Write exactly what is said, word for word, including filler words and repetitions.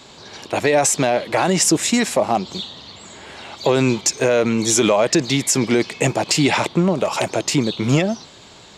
Da wäre erstmal gar nicht so viel vorhanden. Und ähm, diese Leute, die zum Glück Empathie hatten und auch Empathie mit mir,